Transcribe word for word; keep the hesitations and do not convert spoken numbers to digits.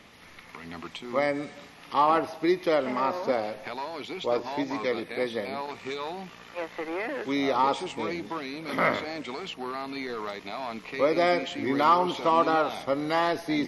Ring number two. When our spiritual Hello. master Hello, is this was physically present, Hill? Yes, it is. We uh, asked this is Ray Bream in Los Angeles. We're on the air right now on K A B C whether renounced order sannyasis